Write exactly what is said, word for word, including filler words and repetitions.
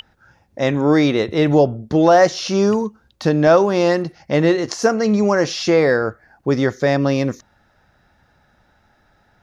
and read it. It will bless you to no end, and it, it's something you want to share with your family and friends.